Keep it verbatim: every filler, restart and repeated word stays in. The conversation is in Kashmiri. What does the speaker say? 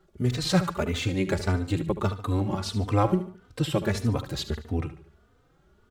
مےٚ چھےٚ سخ پریشانی گژھان ییٚلہ بہٕ کانٛہہ کٲم آسہٕ مۄکلاوٕنۍ تہٕ سۄ گژھِ نہٕ وقتس پٮ۪ٹھ پوٗرٕ۔